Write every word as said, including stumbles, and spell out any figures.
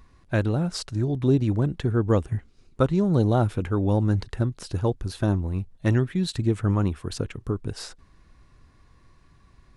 At last the old lady went to her brother, but he only laughed at her well-meant attempts to help his family and refused to give her money for such a purpose.